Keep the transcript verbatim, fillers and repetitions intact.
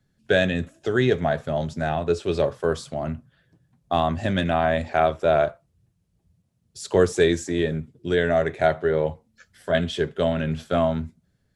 been in three of my films now. This was our first one. Um, him and I have that Scorsese and Leonardo DiCaprio friendship going in film.